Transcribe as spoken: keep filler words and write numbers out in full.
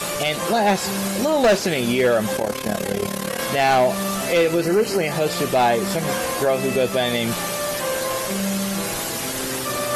and last a little less than a year, unfortunately. Now, it was originally hosted by some girl who goes by the name